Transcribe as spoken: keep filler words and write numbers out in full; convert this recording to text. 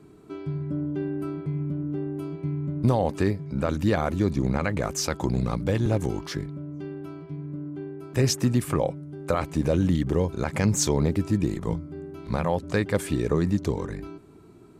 Note dal diario di una ragazza con una bella voce. Testi di Flo, tratti dal libro La canzone che ti devo, Marotta e Cafiero editore.